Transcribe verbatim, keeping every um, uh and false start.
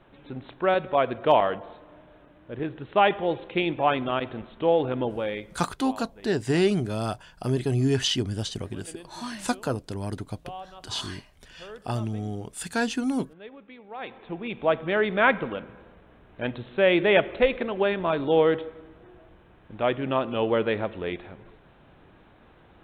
and spread by the guards that his disciples came by night and stole him away. 格闘家って全員がアメリカの ユーエフシー を目指してるわけですよ。サッカーだったらワールドカップだし、あの世界中の They would be right to weep like Mary Magdalene and to say, "They have taken away my Lord, and I do not know where they have laid him."